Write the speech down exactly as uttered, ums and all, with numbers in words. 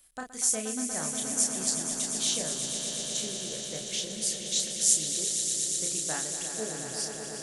But the same indulgence is not to be shown to the affections which succeeded the developed forms.